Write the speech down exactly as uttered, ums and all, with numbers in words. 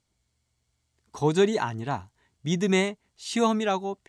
거절이 아니라 믿음의 시험이라고